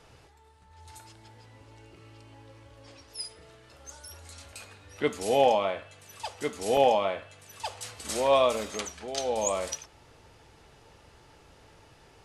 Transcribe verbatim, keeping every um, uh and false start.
Good boy. Good boy. What a good boy.